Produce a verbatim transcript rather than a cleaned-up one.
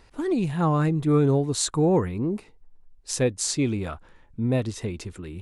"Funny how I'm doing all the scoring," said Celia meditatively.